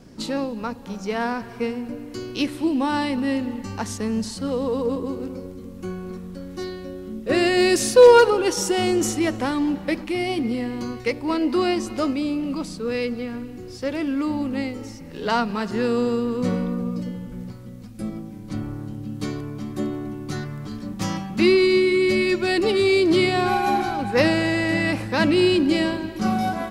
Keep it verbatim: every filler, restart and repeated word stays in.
Yo maquillaje y fuma en el ascensor. Es su adolescencia tan pequeña que cuando es domingo sueña ser el lunes la mayor. Vive niña, deja niña,